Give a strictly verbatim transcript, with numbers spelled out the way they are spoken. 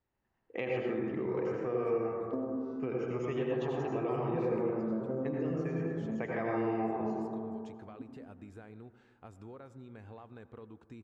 Eso es definitivo. Esto, pues no sé, ya te echamos el balón, ya lo Entonces, sacábamos kvalite a dizajnu a zdôrazníme hlavné produkty